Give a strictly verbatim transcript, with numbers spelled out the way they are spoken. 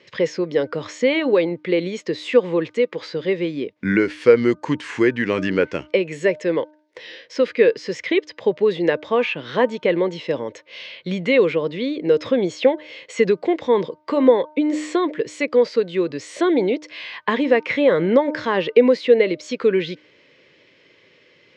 Espresso bien corsé ou à une playlist survoltée pour se réveiller. Le fameux coup de fouet du lundi matin. Exactement. Sauf que ce script propose une approche radicalement différente. L'idée aujourd'hui, notre mission, c'est de comprendre comment une simple séquence audio de cinq minutes arrive à créer un ancrage émotionnel et psychologique